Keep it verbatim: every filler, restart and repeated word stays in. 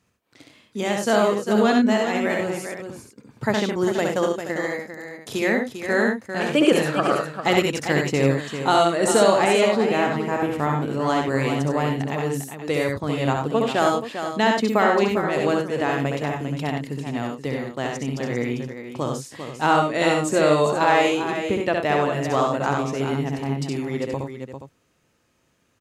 Yeah, so, so the, the one that I read was, read was Prussian Blue by Philip Kerr. Kerr? I think it's Kerr. I think it's Kerr too. Um, so I actually got my copy from the library, and so when I was there pulling it off the bookshelf, not too far away from it was The Dime by Kathleen Kennett, because, you know, their last names are very close. Um, and so I picked up that one as well, but obviously I didn't have time to read it before.